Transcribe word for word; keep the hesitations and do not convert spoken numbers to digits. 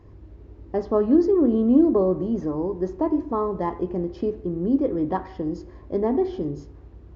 As for using renewable diesel, the study found that it can achieve immediate reductions in emissions.